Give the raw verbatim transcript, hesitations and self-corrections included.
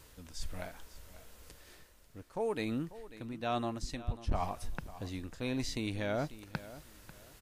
of the sprayer. Recording can be done on a simple chart, as you can clearly see here.